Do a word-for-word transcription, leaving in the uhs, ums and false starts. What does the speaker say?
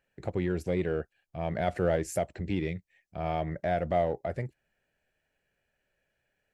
a couple years later, um, after I stopped competing, um, at about, I think